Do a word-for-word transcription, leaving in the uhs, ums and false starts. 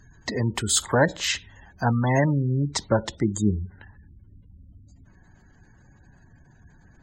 and to scratch, a man need but begin.